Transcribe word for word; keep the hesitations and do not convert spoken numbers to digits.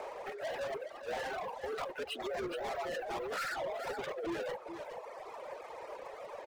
petit